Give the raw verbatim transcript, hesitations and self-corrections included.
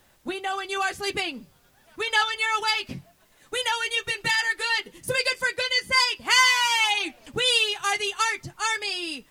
We know when you are sleeping. We know when you're awake. We know when you've been bad or good. So we could, for goodness sake, hey, we are the Art Army.